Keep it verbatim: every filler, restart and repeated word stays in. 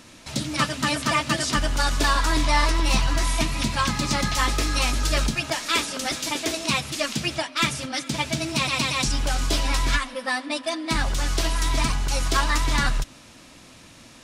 Make a melt when pussy that is all I found.